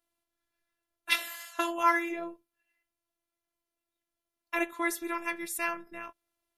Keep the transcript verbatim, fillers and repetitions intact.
How are you? And of course, we don't have your sound now.